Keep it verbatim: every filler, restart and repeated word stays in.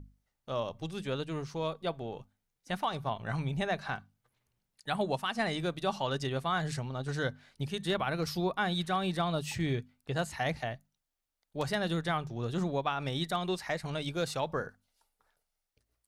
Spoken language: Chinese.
呃不自觉的就是说要不先放一放，然后明天再看。然后我发现了一个比较好的解决方案是什么呢？就是你可以直接把这个书按一张一张的去给它裁开。我现在就是这样读的，就是我把每一章都裁成了一个小本儿，